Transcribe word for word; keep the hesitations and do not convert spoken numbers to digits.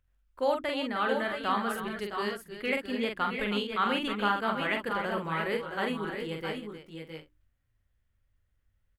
கோட்டையின் ஆளுநர் தாமஸ் பிட்டுக்கு கிழக்கிந்திய கம்பெனி அமைதிக்காக வழக்கு தொடருமாறு அறிவுறுத்தியது.